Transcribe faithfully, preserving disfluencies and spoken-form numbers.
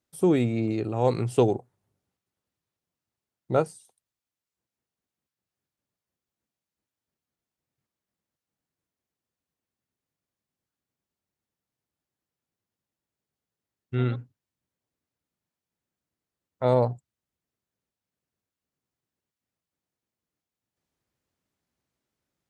سوي اللي هو من صغره. بس امم اه